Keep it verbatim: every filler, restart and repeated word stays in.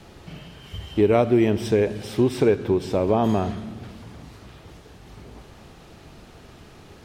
i radujem se susretu sa vama